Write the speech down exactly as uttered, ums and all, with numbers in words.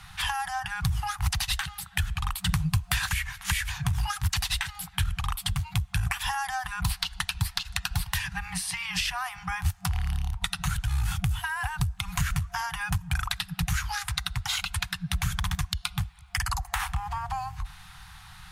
Let me see you shine bright.